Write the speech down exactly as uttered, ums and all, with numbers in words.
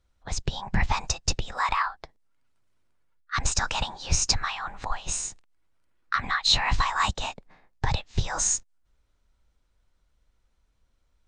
was being prevented to be let out. I'm still getting used to my own voice. I'm not sure if I like it, but it feels